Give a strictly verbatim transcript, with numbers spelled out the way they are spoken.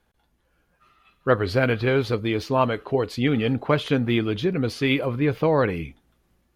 Representatives of the Islamic Courts Union questioned the legitimacy of the authority.